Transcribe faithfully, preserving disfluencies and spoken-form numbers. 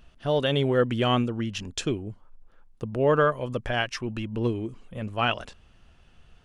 held anywhere beyond the region two, the border of the patch will be blue and violet.